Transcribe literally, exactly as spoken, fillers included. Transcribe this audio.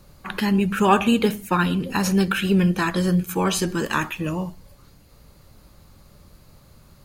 What can be broadly defined as an agreement that is enforceable at law.